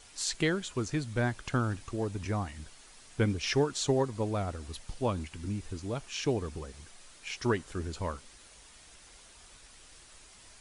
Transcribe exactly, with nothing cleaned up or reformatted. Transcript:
Scarce was his back turned toward the giant, than the short sword of the latter was plunged beneath his left shoulder blade, straight through his heart.